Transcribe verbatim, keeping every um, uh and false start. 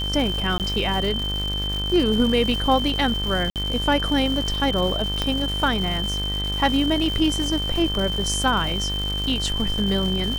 Stay, Count," he added. "You who may be called the Emperor, if I claim the title of King of Finance, have you many pieces of paper of this size, each worth a million?